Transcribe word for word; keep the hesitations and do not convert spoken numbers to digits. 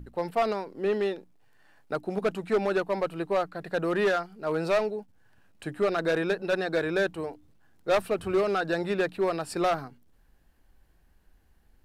Kwa mfano mimi nakumbuka tukio moja kwamba tulikuwa katika doria na wenzangu tukiwa na gari ndani ya gari letu, ghafla tuliona jangili akiwa na silaha.